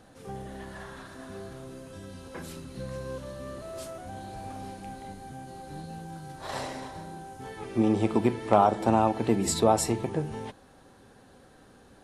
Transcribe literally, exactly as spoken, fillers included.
මිනිහෙකුගේ ප්‍රාර්ථනාවකට විශ්වාසයකට